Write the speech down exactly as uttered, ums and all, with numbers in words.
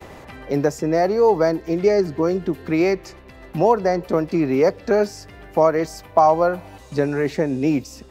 In the scenario when India is going to create more than twenty reactors for its power generation needs.